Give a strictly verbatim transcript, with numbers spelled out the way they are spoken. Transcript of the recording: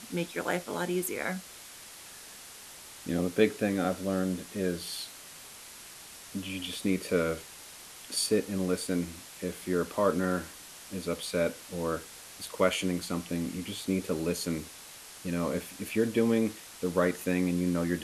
make your life a lot easier. You know, the big thing I've learned is you just need to sit and listen. If your partner is upset or is questioning something, you just need to listen. You know, if, if you're doing the right thing and you know you're